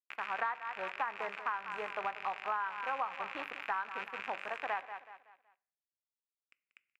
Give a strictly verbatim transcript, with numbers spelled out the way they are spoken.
สหรัฐเผยการเดินทางเยือนตะวันออกกลางระหว่างวันที่สิบสามถึงสิบหกกรกฎาคม